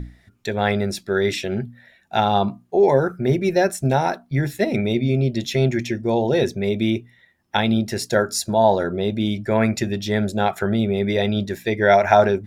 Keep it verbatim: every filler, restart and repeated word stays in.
divine inspiration. Um, or maybe that's not your thing. Maybe you need to change what your goal is. Maybe I need to start smaller. Maybe going to the gym's not for me. Maybe I need to figure out how to